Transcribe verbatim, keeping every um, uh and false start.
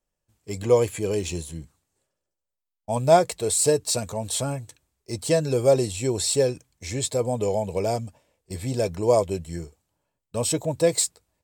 et glorifierai Jésus. En Actes sept, cinquante-cinq, Étienne leva les yeux au ciel juste avant de rendre l'âme et vit la gloire de Dieu. Dans ce contexte,